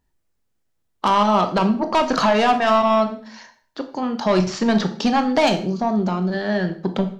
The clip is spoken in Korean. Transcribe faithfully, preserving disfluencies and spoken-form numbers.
아, 남부까지 가려면 조금 더 있으면 좋긴 한데, 우선 나는 보통